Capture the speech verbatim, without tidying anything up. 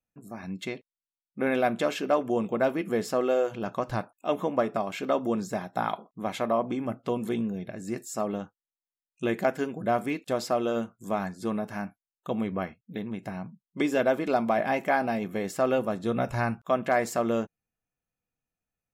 và hắn chết. Điều này làm cho sự đau buồn của David về Saul là có thật. Ông không bày tỏ sự đau buồn giả tạo và sau đó bí mật tôn vinh người đã giết Saul. Lời ca thương của David cho Saul và Jonathan, câu mười bảy đến mười tám. Bây giờ David làm bài ai ca này về Saul và Jonathan, con trai Saul.